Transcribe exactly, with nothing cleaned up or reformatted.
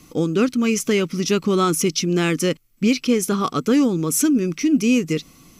on dört Mayıs'ta yapılacak olan seçimlerde bir kez daha aday olması mümkün değildir.